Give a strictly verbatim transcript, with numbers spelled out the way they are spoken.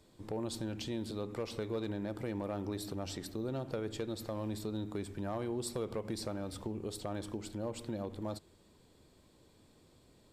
Ponosni na činjenicu da od prošle godine ne pravimo rang listu naših studenta, već jednostavno oni studenti koji ispunjavaju uslove propisane od strane Skupštine opštine automatski